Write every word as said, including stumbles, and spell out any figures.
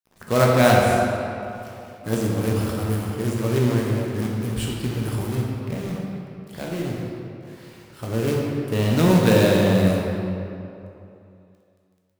כל הכעס. איזה דברים חכמים, איזה דברים הם פשוטים ונכונים. כן, קלים. חברים, תהנו ו...